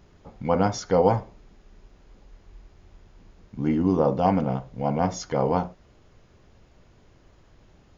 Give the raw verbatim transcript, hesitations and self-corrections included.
Wanaskawa. Liula Damina, Wanaskawa.